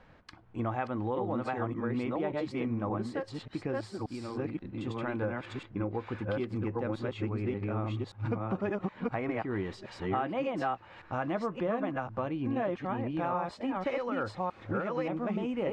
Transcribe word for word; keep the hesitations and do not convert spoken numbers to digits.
you know, having the little ones here, maybe I just didn't notice it just because, you know, just trying to, you know, work with the kids and get them situated. Um, but I am curious. Uh, and, uh, uh, never been, buddy, you need to try it, pal. Steve Taylor, really never made it.